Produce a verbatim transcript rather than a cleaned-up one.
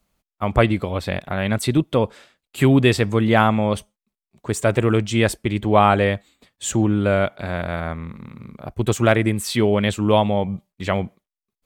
a un paio di cose. Allora, innanzitutto chiude, se vogliamo, questa trilogia spirituale sul ehm, appunto sulla redenzione, sull'uomo, diciamo,